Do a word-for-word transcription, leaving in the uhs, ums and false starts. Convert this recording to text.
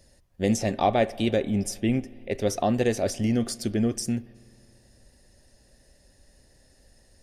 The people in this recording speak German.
Wenn sein Arbeitgeber ihn zwingt, etwas anderes als Linux zu benutzen,